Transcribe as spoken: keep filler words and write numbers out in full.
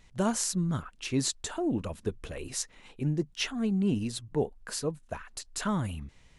Thus much is told of the place in the Chinese books of that time.